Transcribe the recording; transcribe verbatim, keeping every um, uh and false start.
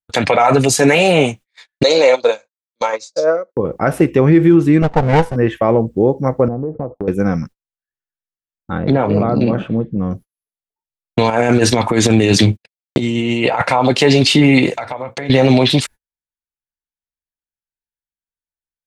temporada, você nem, nem lembra mais. É, pô. Assim, tem um reviewzinho no começo, né? Eles falam um pouco, mas pô, não é a mesma coisa, né, mano? Aí, não, lá, não, não gosto muito, não. Não é a mesma coisa mesmo. E acaba que a gente acaba perdendo muito